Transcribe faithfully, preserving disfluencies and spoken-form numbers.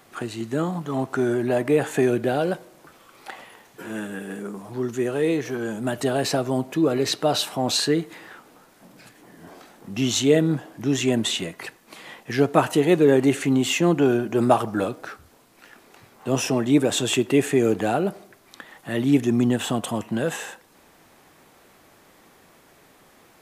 Président, donc euh, la guerre féodale, euh, vous le verrez, je m'intéresse avant tout à l'espace français dixième, douzième siècle. Je partirai de la définition de, de Marc Bloch dans son livre « La société féodale », un livre de mille neuf cent trente-neuf.